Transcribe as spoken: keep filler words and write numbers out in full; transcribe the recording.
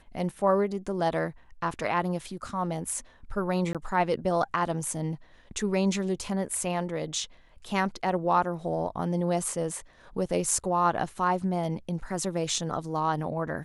and forwarded the letter, after adding a few comments, per Ranger Private Bill Adamson, to Ranger Lieutenant Sandridge, camped at a waterhole on the Nueces with a squad of five men in preservation of law and order.